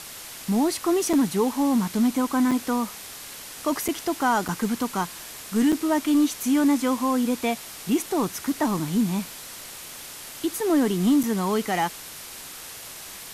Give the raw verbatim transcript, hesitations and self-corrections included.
申込者の情報をまとめておかないと、国籍とか学部とかグループ分けに必要な情報を入れてリストを作った方がいいね。いつもより人数が多いから